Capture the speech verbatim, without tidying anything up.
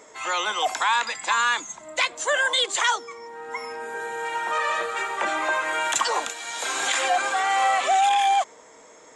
For a little private time? That critter needs help!